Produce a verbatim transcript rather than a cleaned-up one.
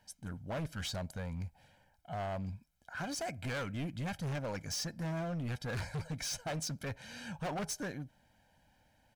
their wife or something. Um, how does that go? Do you do you have to have a, like a sit down? Do you have to like sign some? What's the